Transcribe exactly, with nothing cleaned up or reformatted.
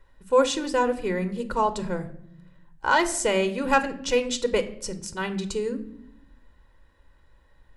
Before she was out of hearing, he called to her. "I say, you haven't changed a bit since ninety-two."